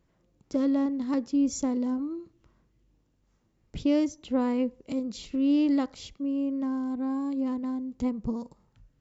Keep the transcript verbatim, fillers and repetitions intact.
Jalan Haji Salam, Peirce Drive and Shree Lakshminarayanan Temple